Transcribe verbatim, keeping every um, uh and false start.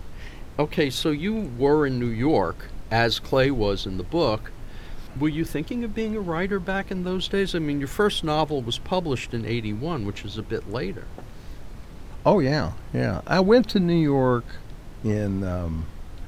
Okay, so you were in New York, as Clay was in the book. Were you thinking of being a writer back in those days? I mean, your first novel was published in eighty-one, which is a bit later. Oh, yeah, yeah. I went to New York in um,